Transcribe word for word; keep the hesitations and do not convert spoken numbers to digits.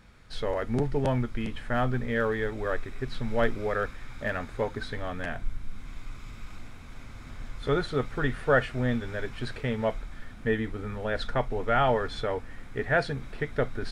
So I moved along the beach, found an area where I could hit some white water, and I'm focusing on that. So this is a pretty fresh wind in that it just came up maybe within the last couple of hours, so it hasn't kicked up this